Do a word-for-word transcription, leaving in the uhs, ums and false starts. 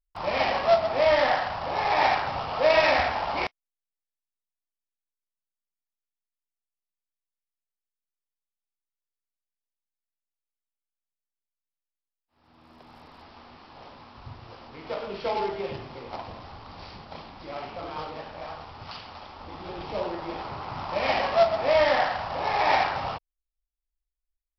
Reach up in the shoulder again. See how you come out of that path? Reach up in the shoulder again. There, there, there.